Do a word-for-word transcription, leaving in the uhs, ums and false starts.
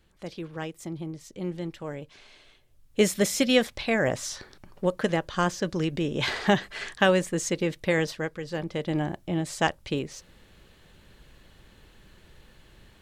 that he writes in his inventory is the city of Paris. What could that possibly be? How is the city of Paris represented in a in a set piece?